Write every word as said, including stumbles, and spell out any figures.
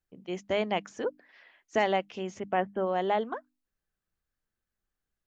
de esta de Naxu, o sea, la que se pasó al alma.